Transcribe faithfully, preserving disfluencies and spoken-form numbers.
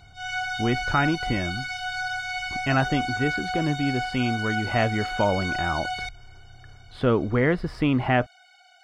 with Tiny Tim, and I think this is going to be the scene where you have your falling out. So where is the scene happening?